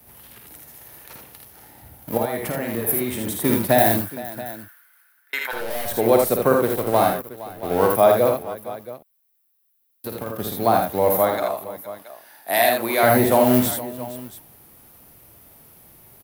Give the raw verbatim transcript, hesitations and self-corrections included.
While you're turning to Ephesians two ten, people ask, well, what's the purpose of life? Glorify God. The purpose of life, glorify God. And we are His own.